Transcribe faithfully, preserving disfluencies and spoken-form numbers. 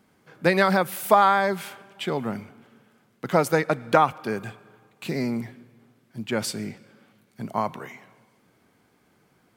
They now have five children because they adopted King and Jesse and Aubrey.